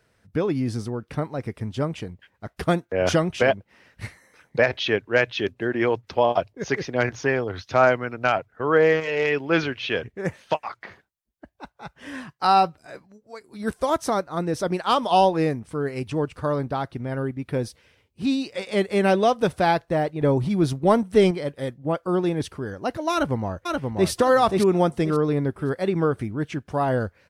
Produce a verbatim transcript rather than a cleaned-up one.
Billy uses the word cunt like a conjunction. A cunt yeah. junction. Bat shit, rat shit, dirty old twat, sixty-nine sailors, tie him in a knot. Hooray, lizard shit. Fuck. Uh, your thoughts on, on this? I mean, I'm all in for a George Carlin documentary because he, and, and I love the fact that, you know, he was one thing at, at one, early in his career, like a lot of them are. A lot of them are. They start off they, doing one thing they, early in their career. Eddie Murphy, Richard Pryor,